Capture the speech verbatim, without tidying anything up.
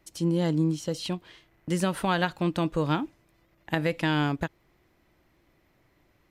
destiné à l'initiation des enfants à l'art contemporain avec un